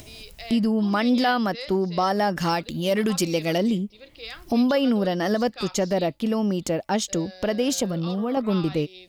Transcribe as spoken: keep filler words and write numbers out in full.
ಇದು ಮಂಡ್ಲಾ ಮತ್ತು ಬಾಲಾಘಾಟ್ ಎರಡು ಜಿಲ್ಲೆಗಳಲ್ಲಿ ಒಂಬೈನೂರ ನಲವತ್ತು ಚದರ ಕಿಲೋಮೀಟರ್ ಅಷ್ಟು ಪ್ರದೇಶವನ್ನು ಒಳಗೊಂಡಿದೆ.